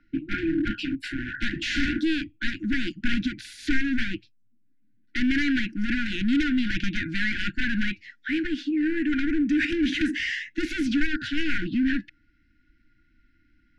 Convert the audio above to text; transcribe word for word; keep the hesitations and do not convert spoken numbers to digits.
I'm looking for. I try to get, I, right, but I get so, like, and then I'm like, literally, and you know me, like, I get very awkward. I'm like, why am I here? I don't know what I'm doing, because this is your call. You have